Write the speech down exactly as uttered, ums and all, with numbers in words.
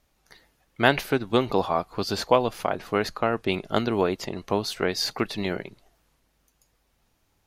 Manfred Winkelhock was disqualified for his car being underweight in post-race scrutineering.